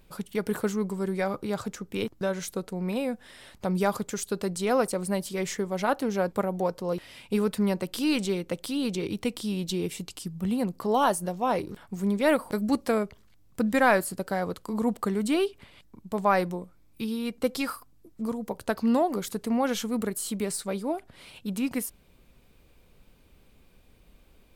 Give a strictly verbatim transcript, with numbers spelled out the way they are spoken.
Я прихожу и говорю, я, я хочу петь, даже что-то умею, там, я хочу что-то делать, а вы знаете, я еще и вожатой уже поработала, и вот у меня такие идеи, такие идеи и такие идеи, все такие, блин, класс, давай. В универах как будто подбирается такая вот группка людей по вайбу, и таких группок так много, что ты можешь выбрать себе свое и двигаться.